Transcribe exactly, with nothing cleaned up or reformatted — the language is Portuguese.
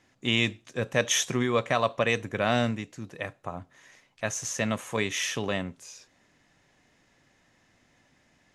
e até destruiu aquela parede grande e tudo. Epá, essa cena foi excelente.